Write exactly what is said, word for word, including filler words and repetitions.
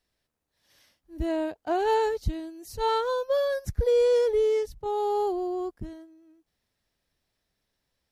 Their urgent summons clearly spoken,